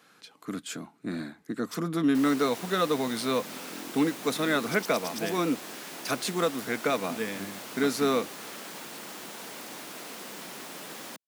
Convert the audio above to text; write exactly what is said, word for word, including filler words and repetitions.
그렇죠. 예. 그러니까 쿠르드 민병대가 혹여라도 거기서 독립국가 선언이라도 할까 봐 네. 혹은 자치구라도 될까 봐. 네. 그래서